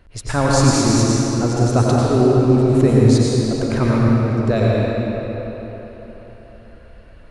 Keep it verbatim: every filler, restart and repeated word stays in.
His power ceases, as does that of all evil things, at the coming of the day.